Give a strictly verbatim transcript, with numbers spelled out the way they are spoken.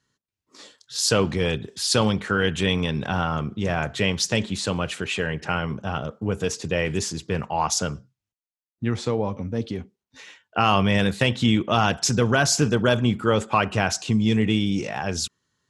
So good. So encouraging. And um, yeah, James, thank you so much for sharing time uh, with us today. This has been awesome. You're so welcome. Thank you. Oh man. And thank you uh, to the rest of the Revenue Growth Podcast community as